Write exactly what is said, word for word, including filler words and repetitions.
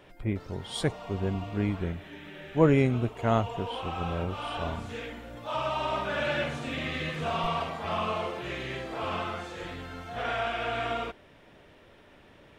people sick with inbreeding, worrying the carcass of an earth song.